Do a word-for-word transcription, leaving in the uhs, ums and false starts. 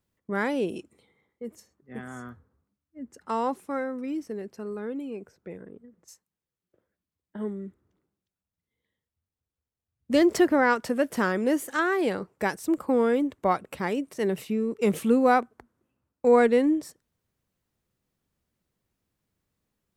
Right. It's it's Yeah. it's all for a reason. It's a learning experience. Um, then took her out to the timeless isle, got some coins, bought kites and a few and flew up Ordens.